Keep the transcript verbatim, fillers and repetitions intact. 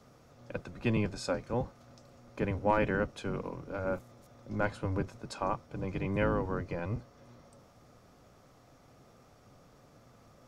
at the beginning of the cycle, getting wider up to uh, maximum width at the top, and then getting narrower again.